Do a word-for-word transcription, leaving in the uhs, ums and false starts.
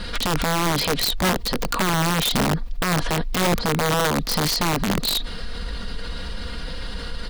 to a variety of spots at the coronation, Arthur amply rewarded his servants.